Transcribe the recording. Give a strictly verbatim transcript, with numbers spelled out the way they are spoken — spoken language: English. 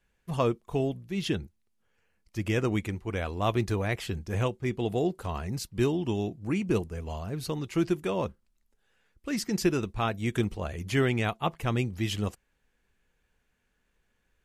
hope called Vision. Together we can put our love into action to help people of all kinds build or rebuild their lives on the truth of God. Please consider the part you can play during our upcoming Vision of